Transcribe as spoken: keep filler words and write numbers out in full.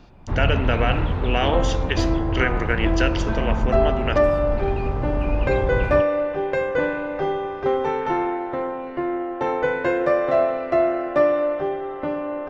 D'ara endavant, Laos és reorganitzat sota la forma d'una